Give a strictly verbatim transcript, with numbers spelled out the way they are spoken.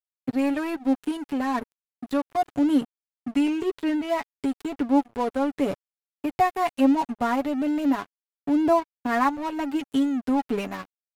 Railway booking clerk ᱡᱚᱠᱷᱚᱱ ᱩᱱᱤ Delhi train ᱨᱮᱭᱟᱜ ᱴᱤᱠᱤᱴ ᱵᱩᱠ ᱵᱚᱫᱚᱞᱛᱮ ᱮᱴᱟᱜᱟᱜ ᱮᱢᱚᱜ ᱵᱟᱭ ᱨᱮᱵᱮᱱ ᱞᱮᱱᱟ ᱩᱱᱫᱚ ᱦᱟᱲᱟᱢ ᱦᱚᱲ ᱞᱟᱹᱜᱤᱫ ᱤᱧ ᱫᱩᱠ ᱞᱮᱱᱟ ᱾